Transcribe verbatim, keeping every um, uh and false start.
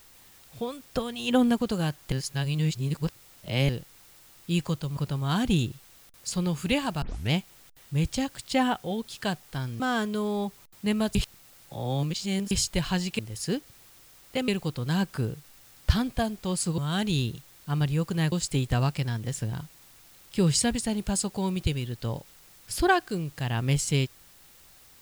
本当にいろんなことがあって、つなぎぬいしにえー、いいこともこともあり、その振れ幅がね、めちゃくちゃ大きかったんで、まああの、年末、お召し年して弾けるんです。で、見ることなく、淡々と過ごしあり、あまり良くないことをしていたわけなんですが、今日久々にパソコンを見てみると、そらくんからメッセージ、